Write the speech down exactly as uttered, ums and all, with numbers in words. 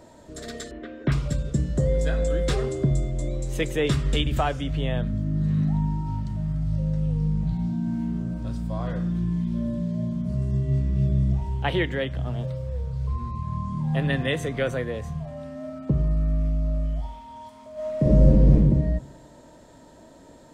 Seven, three, four? Six, eight, eighty-five B P M. That's fire. I hear Drake on it. Mm. And then this, it goes like this.